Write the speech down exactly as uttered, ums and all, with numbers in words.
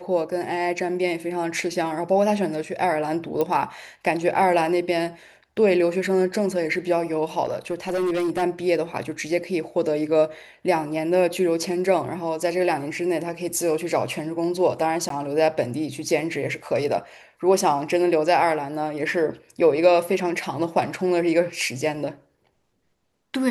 括跟 A I 沾边也非常的吃香。然后包括他选择去爱尔兰读的话，感觉爱尔兰那边对留学生的政策也是比较友好的，就是他在那边一旦毕业的话，就直接可以获得一个两年的居留签证，然后在这个两年之内，他可以自由去找全职工作。当然，想要留在本地去兼职也是可以的。如果想真的留在爱尔兰呢，也是有一个非常长的缓冲的一个时间的。